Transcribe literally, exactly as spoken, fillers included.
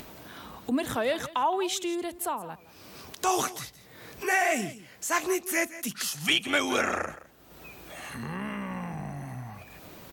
Und wir können euch alle Steuern zahlen. Tochter! Nein! Sag nicht sättig! Schweig mir!